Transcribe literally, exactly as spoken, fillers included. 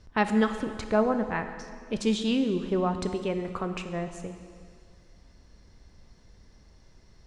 I have nothing to go on about. It is you who are to begin the controversy.